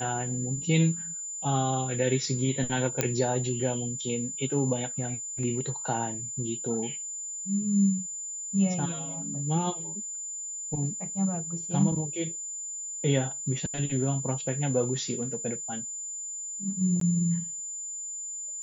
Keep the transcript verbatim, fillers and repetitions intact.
dan mungkin uh, dari segi tenaga kerja juga mungkin itu banyak yang dibutuhkan gitu. Hmm. Iya, sama prospeknya bagus ya. Sama mungkin iya bisa dibilang prospeknya bagus sih untuk ke depan. Hmm.